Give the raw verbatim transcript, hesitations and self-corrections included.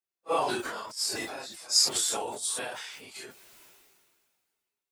hors de plainte, ce n'est pas une façon de se reconstruire et que